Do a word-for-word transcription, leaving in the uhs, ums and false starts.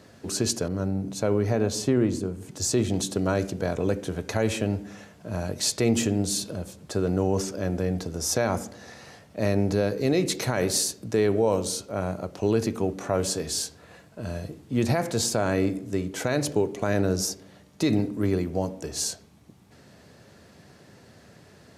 system, and so we had a series of decisions to make about electrification, uh, extensions uh, to the north and then to the south. And uh, in each case there was uh, a political process. Uh, you'd have to say the transport planners didn't really want this.